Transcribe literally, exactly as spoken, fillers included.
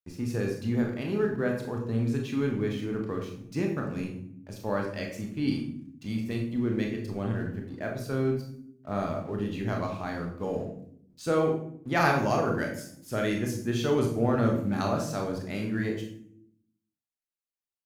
He says, "Do you have any regrets or things that you would wish you had approached differently as far as X E P? Do you think you would make it to one hundred fifty episodes, uh, or did you have a higher goal?" So, yeah, I have a lot of regrets, Suddy. This this show was born of malice. I was angry at